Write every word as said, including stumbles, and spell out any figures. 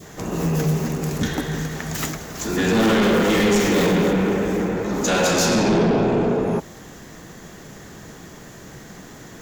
대사를 기획했을 때 각자 자신으로